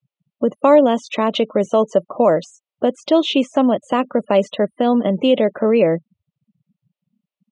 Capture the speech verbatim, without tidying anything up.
With far less tragic results, of course, but still she somewhat sacrificed her film and theater career.